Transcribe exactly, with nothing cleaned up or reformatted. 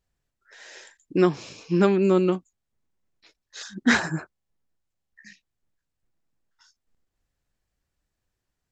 No, no, no, no.